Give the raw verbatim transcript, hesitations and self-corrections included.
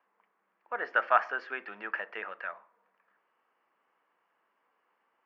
What is the fastest way to New Cathay Hotel?